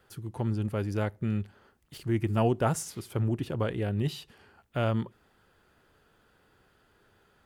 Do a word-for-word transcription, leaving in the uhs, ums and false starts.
dazu gekommen sind, weil sie sagten, ich will genau das, das vermute ich aber eher nicht. Ähm,